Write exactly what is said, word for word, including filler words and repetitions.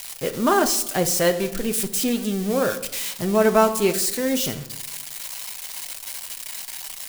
It must, I said, be pretty fatiguing work. And what about the excursion?